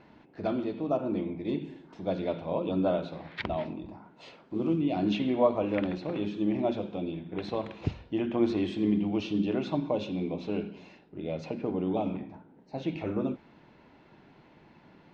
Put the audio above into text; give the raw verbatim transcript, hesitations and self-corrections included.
그 다음에 이제 또 다른 내용들이 두 가지가 더 연달아서 나옵니다. 오늘은 이 안식일과 관련해서 예수님이 행하셨던 일, 그래서 이를 통해서 예수님이 누구신지를 선포하시는 것을 우리가 살펴보려고 합니다. 사실 결론은